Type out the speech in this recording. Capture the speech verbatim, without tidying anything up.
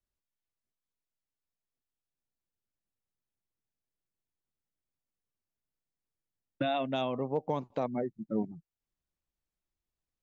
Não, não, não vou contar mais não.